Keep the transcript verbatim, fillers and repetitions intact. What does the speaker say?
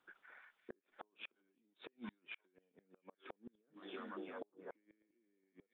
estos incendios en la Amazonía, porque